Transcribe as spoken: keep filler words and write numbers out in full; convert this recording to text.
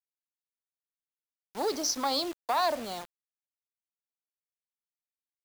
будешь моим парнем.